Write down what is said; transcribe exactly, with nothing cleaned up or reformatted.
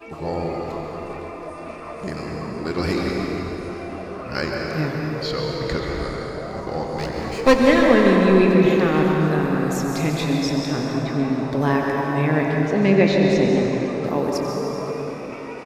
called, you know, Little Haiti, right? Yeah. So because of, uh, of all the language. But now, I mean, you even have uh, some tension sometimes between black Americans, and maybe I shouldn't say that, always